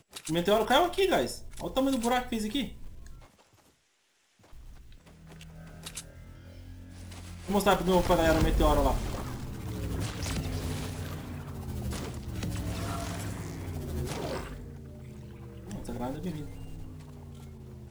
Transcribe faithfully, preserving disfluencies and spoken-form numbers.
O meteoro caiu aqui, guys. Olha o tamanho do buraco que fez aqui. Vou mostrar de novo pra galera o meteoro lá. Essa granada é bem-vinda.